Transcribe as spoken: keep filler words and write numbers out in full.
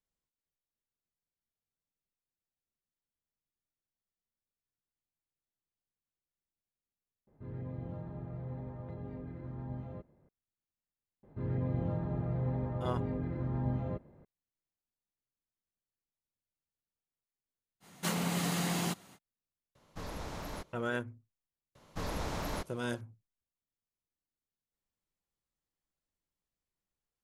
آه. تمام. تمام.